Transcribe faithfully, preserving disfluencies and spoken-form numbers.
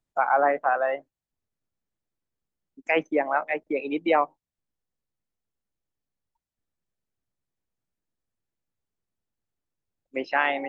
สระอะไรสระอะไรใกล้เคียงแล้วใกล้เคียงอีกนิดเดียวไม่ใช่ไม่